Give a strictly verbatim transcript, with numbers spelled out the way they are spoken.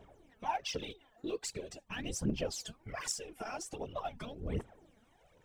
Actually, looks good and isn't just massive as the one that I got with.